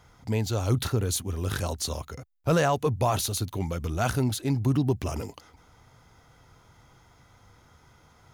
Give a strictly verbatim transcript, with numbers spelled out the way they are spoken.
Mense houd gerus oor hulle geldsake. Hulle help 'n bars as dit kom by beleggings en boedelbeplanning.